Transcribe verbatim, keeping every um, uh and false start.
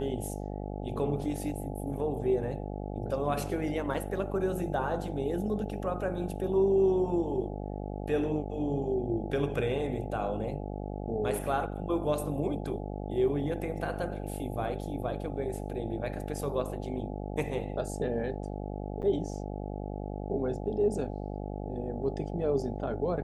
e como que isso ia se desenvolver, né? Então eu acho que eu iria mais pela curiosidade mesmo do que propriamente pelo pelo pelo prêmio e tal, né? Mas claro, como eu gosto muito, eu ia tentar também, se vai que vai que eu ganho esse prêmio, vai que as pessoas gostam de mim. Tá certo. É isso. Bom, mas beleza. É, vou ter que me ausentar agora.